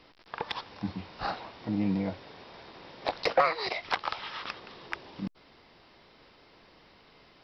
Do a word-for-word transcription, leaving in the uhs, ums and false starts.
Anh nhìn đi rồi.